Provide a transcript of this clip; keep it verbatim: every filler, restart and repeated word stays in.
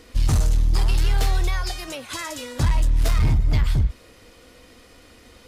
Look at you now, look at me, how you like that now?